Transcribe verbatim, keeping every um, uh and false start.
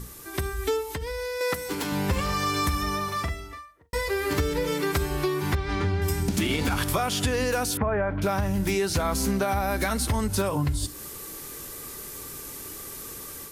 Die Nacht war still, das Feuer klein, wir saßen da ganz unter uns.